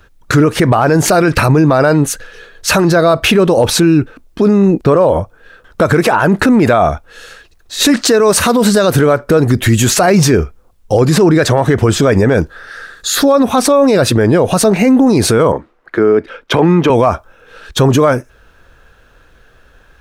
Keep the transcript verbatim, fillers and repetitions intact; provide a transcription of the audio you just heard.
그렇게 많은 쌀을 담을 만한 상자가 필요도 없을 뿐더러 그러니까 그렇게 안 큽니다. 실제로 사도세자가 들어갔던 그 뒤주 사이즈 어디서 우리가 정확하게 볼 수가 있냐면 수원 화성에 가시면요. 화성 행궁이 있어요. 그 정조가 정조가